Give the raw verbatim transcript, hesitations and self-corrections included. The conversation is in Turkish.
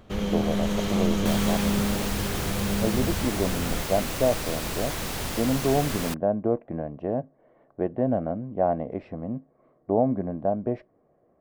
videolara katılır izleyenler. Evlilik yıl dönümümüzden iki hafta önce, benim doğum günümden dört gün önce ve Dena'nın yani eşimin doğum gününden beş